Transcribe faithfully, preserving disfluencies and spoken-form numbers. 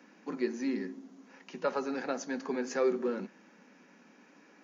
burguesia que está fazendo renascimento comercial e urbano.